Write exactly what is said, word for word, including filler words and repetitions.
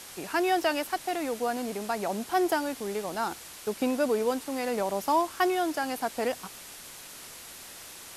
한 위원장의 사퇴를 요구하는 이른바 연판장을 돌리거나 또 긴급 의원총회를 열어서 한 위원장의 사퇴를